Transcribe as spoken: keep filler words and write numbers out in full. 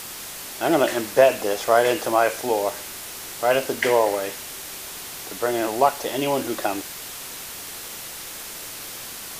I'm going to embed this right into my floor, right at the doorway, to bring in luck to anyone who comes.